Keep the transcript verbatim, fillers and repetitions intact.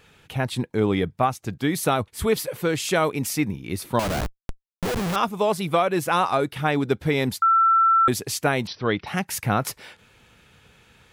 Catch an earlier bus to do so. Swift's first show in Sydney is Friday. More than half of Aussie voters are okay with the P M's stage three tax cuts.